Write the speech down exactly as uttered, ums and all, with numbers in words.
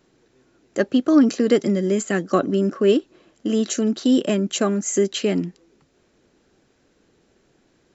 The People included in The list Are Godwin Koay Lee Choon Kee and Chong Tze Chien